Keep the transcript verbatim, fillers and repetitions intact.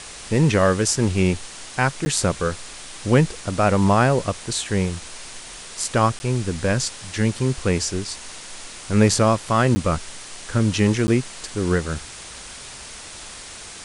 Then Jarvis and he, after supper, went about a mile up the stream, stalking the best drinking places, and they saw a fine buck come gingerly to the river.